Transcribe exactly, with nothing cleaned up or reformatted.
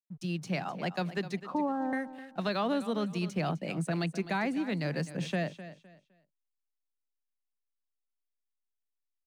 detail, like of the decor, of like all those little detail things. I'm like, do guys even notice the shit?